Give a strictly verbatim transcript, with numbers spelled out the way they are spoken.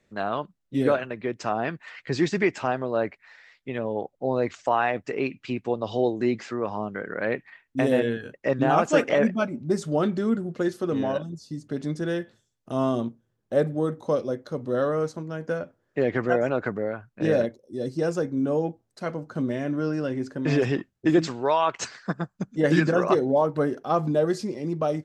now. Yeah. You got in a good time, because there used to be a time where like, you know, only like five to eight people in the whole league threw a hundred, right? And yeah, then, yeah. and now yeah, it's like, like everybody. This one dude who plays for the yeah. Marlins, he's pitching today. Um, Edward like Cabrera or something like that. Yeah, Cabrera. That's, I know Cabrera. Yeah. yeah, yeah. He has like no type of command really. Like his command. Yeah, he, he gets rocked. yeah, he, he does rocked. get rocked, but I've never seen anybody.